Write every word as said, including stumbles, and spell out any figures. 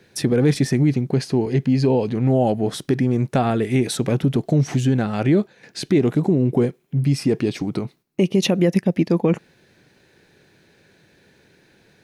Grazie per averci seguito in questo episodio nuovo, sperimentale e soprattutto confusionario. Spero che comunque vi sia piaciuto. E che ci abbiate capito qualcosa.